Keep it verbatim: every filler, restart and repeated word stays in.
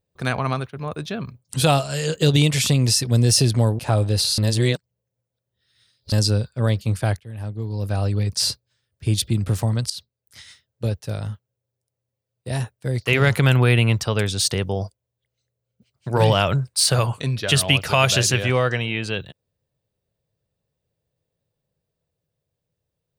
looking at when I'm on the treadmill at the gym. So it'll be interesting to see when this is more how this is real as a, a ranking factor and how Google evaluates page speed and performance. But uh, yeah, very cool. They recommend waiting until there's a stable rollout. Right. So in general, just be cautious if you are going to use it.